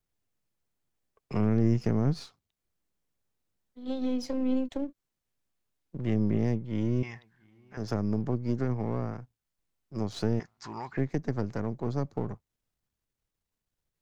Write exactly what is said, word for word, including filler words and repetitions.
¿Y qué más? Y Jason, bien, ¿y tú? Bien, bien, aquí pensando un poquito en joda. No sé, ¿tú no crees que te faltaron cosas por,